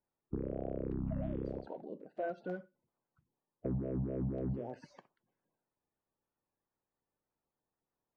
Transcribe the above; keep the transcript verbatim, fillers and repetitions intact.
Let's go a little bit faster. Yes.